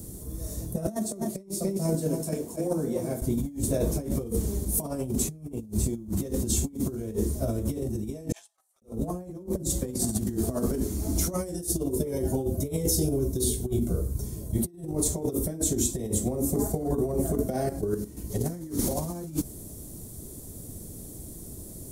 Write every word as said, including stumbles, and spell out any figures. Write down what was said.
Now that's okay. Sometimes in a tight corner you have to use that type of fine tuning to get the sweeper to uh, get into the edge. The wide open spaces of your carpet, try this little thing I call dancing with the sweeper. You get in what's called the fencer stance, one foot forward, one foot backward, and now your body